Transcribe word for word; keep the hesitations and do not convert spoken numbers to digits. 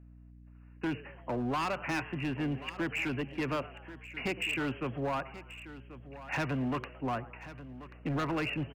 There's a lot of passages in Scripture that give us pictures of what heaven looks like. In Revelation